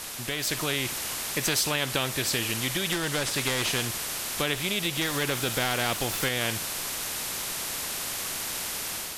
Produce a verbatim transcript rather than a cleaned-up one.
Basically, it's a slam dunk decision. You do your investigation, but if you need to get rid of the bad Apple fan,